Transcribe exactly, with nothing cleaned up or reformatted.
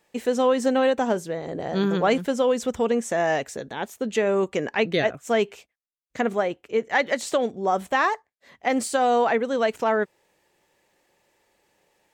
wife is always annoyed at the husband, and mm-hmm. the wife is always withholding sex, and that's the joke. And I, yeah. it's like, kind of like, it, I, I just don't love that. And so I really like Flower